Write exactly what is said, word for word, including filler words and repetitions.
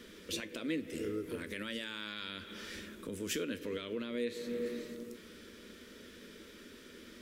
Exactamente, para que no haya confusiones, porque alguna vez